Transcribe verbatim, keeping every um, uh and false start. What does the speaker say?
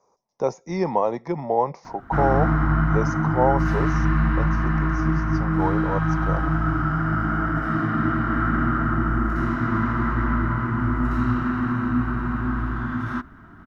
Das ehemalige Montfaucon-les-Granges entwickelt sich zum neuen Ortskern.